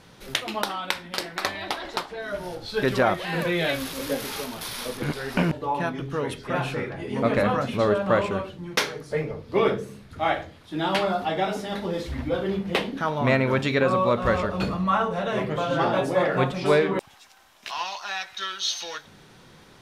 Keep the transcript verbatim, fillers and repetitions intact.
Come on in here, man. That's a terrible situation. Good job. To be in. Thank you so much. Okay, very good. Captain Pearl's pressure. Okay, lowers pressure. Bingo. Good. All right. So now uh, I got a sample history. Do you have any pain? How long? Manny, what'd you get as a blood pressure? Uh, a, a mild headache, but uh, that's not. Which way? All actors for.